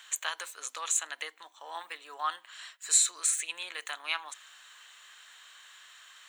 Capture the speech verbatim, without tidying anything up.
تستهدف إصدار سندات مقاومة باليوان في السوق الصيني لتنويع مصادر